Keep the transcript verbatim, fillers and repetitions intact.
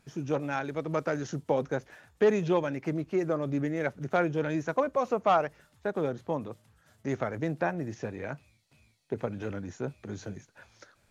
sul giornale, ho fatto battaglie sul podcast per i giovani che mi chiedono di venire a, di fare il giornalista. Come posso fare? Sai cosa rispondo? Devi fare venti anni di Serie A per fare il giornalista professionista,